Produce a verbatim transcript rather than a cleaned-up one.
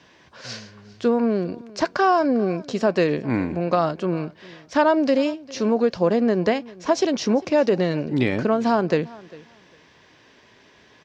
좀 착한 기사들, 음. 뭔가 좀 사람들이 주목을 덜 했는데 사실은 주목해야 되는 예. 그런 사안들.